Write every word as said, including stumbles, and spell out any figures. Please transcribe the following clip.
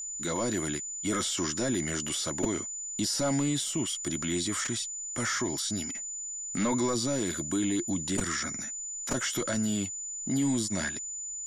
говаривали и рассуждали между собою, и сам Иисус, приблизившись, пошел с ними. Но глаза их были удержаны, так что они не узнали